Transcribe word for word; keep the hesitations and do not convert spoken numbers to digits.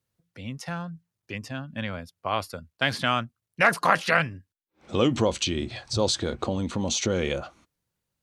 Beantown? Beantown? Anyways, Boston. Thanks, John. Next question. Hello, Prof G. It's Oscar calling from Australia.